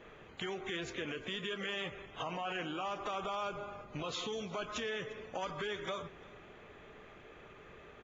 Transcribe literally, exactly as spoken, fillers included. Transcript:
क्योंकि इसके नतीजे में हमारे लातादाद मासूम बच्चे और बेघर